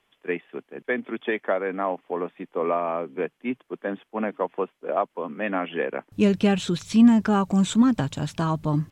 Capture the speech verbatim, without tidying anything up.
trei sute. Pentru cei care n-au folosit-o la gătit, putem spune că a fost apă menajeră. El chiar susține că a consumat această apă.